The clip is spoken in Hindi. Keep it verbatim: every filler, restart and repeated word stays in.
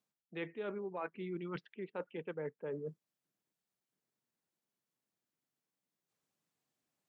देखते हैं अभी वो बाकी यूनिवर्स के साथ कैसे बैठता है ये।